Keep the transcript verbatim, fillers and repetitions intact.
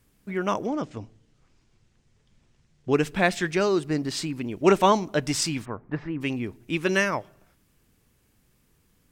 you're not one of them? What if Pastor Joe's been deceiving you? What if I'm a deceiver, deceiving you, even now?